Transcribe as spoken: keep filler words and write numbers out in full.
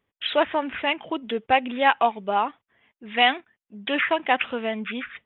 soixante-cinq route de Paglia Orba, vingt, deux cent quatre-vingt-dix,